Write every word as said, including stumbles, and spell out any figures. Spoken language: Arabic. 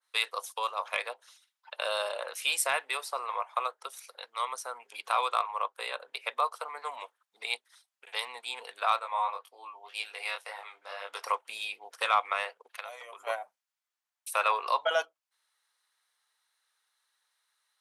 بيت أطفال أو حاجة. آآ في ساعات بيوصل لمرحلة الطفل إن هو مثلًا بيتعوّد على المُربية بيحبها أكتر من أمه، ليه؟ لإن دي اللي قاعدة معاه على طول، ودي اللي هي فاهم بتربيه وبتلعب معاه والكلام ده أيوه كلّه. فعلًا. فلو الأب بالك